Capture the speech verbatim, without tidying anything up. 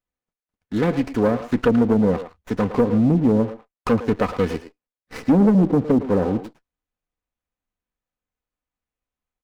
La victoire, c'est comme le bonheur, c'est encore meilleur quand c'est partagé. Et on va nous conseiller pour la route.